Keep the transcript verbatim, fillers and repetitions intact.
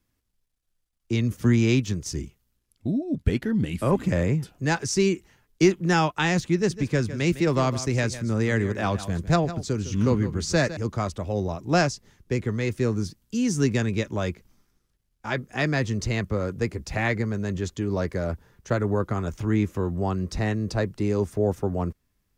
in free agency. Ooh, Baker Mayfield. Okay. Now, see, it, now I ask you this because, because Mayfield, Mayfield obviously has familiarity with Alex Van Pelt, but so does Jacoby mm-hmm. Brissett. He'll cost a whole lot less. Baker Mayfield is easily going to get like, I, I imagine Tampa, they could tag him and then just do like a, try to work on a three for one ten type deal, four for one